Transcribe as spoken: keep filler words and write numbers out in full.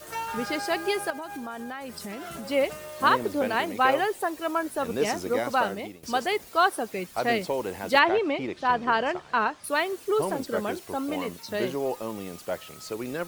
विशेषज्ञ सभक माननाइ छनि जे हाथ धोनाइ वायरल संक्रमण सबके रोकबा में मदद क सकैत छै, जाहि में साधारण आ स्वाइन फ्लू संक्रमण सम्मिलित छै।